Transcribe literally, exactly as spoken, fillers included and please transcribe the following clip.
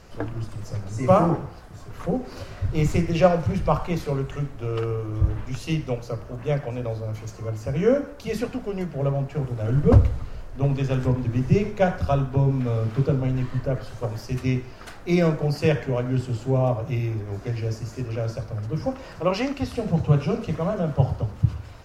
C'est faux. C'est faux. Et c'est déjà en plus marqué sur le truc de, du site, donc ça prouve bien qu'on est dans un festival sérieux, qui est surtout connu pour l'aventure de Nahulbuck, donc des albums de B D, quatre albums euh, totalement inécoutables sous forme C D, et un concert qui aura lieu ce soir et auquel j'ai assisté déjà un certain nombre de fois. Alors j'ai une question pour toi, John, qui est quand même importante.